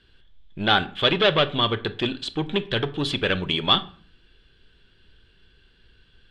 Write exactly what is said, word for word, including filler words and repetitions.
நான் ஃபரிதாபாத் மாவட்டத்தில் ஸ்புட்னிக் தடுப்பூசி பெற முடியுமா?